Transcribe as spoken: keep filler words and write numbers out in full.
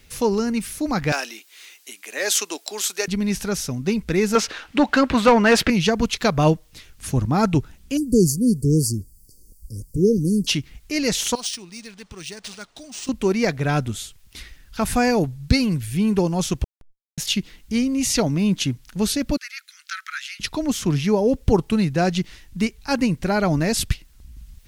Folani Fumagalli, egresso do curso de Administração de Empresas do campus da Unesp em Jaboticabal, formado em dois mil e doze. Atualmente, ele é sócio-líder de projetos da consultoria Grados. Rafael, bem-vindo ao nosso podcast e, inicialmente, você poderia contar para a gente como surgiu a oportunidade de adentrar a Unesp?